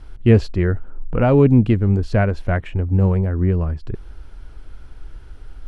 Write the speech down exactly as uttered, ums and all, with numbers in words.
Yes, dear, but I wouldn't give him the satisfaction of knowing I realized it.